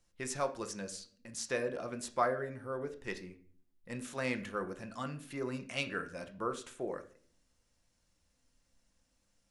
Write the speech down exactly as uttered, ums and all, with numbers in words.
His helplessness, instead of inspiring her with pity, inflamed her with an unfeeling anger that burst forth.